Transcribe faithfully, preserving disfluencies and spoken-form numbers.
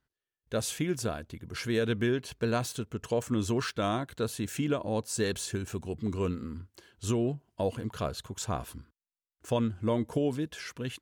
Das vielseitige Beschwerdebild belastet Betroffene so stark, dass sie vielerorts Selbsthilfegruppen gründen. So auch im Kreis Cuxhaven. Von Long-Covid spricht